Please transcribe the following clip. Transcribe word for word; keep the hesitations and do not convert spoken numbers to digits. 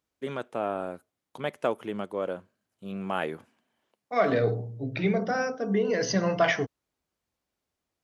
O clima tá como é que tá o clima agora em maio? Olha, o, o clima tá, tá bem, assim, não tá chovendo,